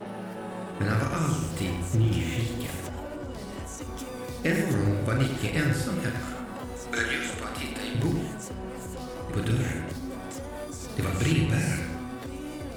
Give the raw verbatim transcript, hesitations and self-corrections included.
Men han var alltid nyfiken. En morgon var Nicke ensam hemma och höll just på att titta i bok på dörren. Det var brevbäraren.